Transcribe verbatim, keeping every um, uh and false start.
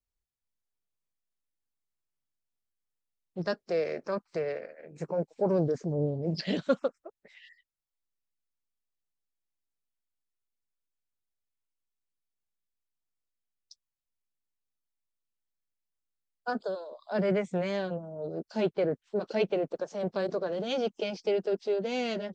だって、だって、時間かかるんですもん、みたいな。あと、あれですね、あの、書いてる、まあ、書いてるっていうか先輩とかでね、実験してる途中で、なん